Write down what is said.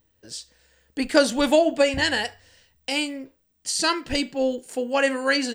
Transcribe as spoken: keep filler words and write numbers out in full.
because we've all been in it, and some people, for whatever reason,